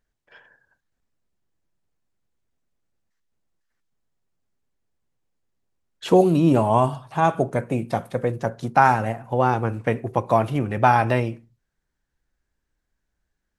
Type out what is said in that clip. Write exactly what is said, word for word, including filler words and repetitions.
ช่วงนี้หรอถ้าปกติจับจะเป็นจับกีตาร์แหละเพราะว่ามันเป็นอุปกรณ์ที่อยู่ในบ้านได้